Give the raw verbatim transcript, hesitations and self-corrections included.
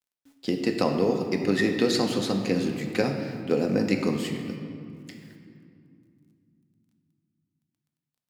qui était en or et pesait deux cent soixante-quinze ducats de la main des consuls.